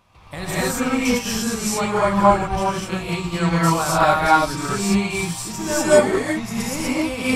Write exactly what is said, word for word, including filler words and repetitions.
And it's really interesting to see what kind of punishment eight-year-olds have received. Isn't that weird?